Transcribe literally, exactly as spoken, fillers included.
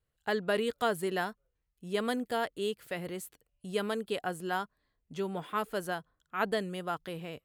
البریقہ ضلع یمن کا ایک فہرست یمن کے اضلاع جو محافظہ عدن میں واقع ہے